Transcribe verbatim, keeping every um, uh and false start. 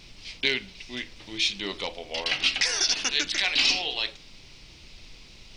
Dude, we we should do a couple more. It's kind of cool, like